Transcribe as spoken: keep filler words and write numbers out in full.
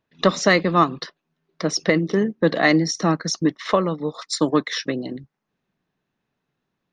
Doch sei gewarnt: Das Pendel wird eines Tages mit voller Wucht zurückschwingen.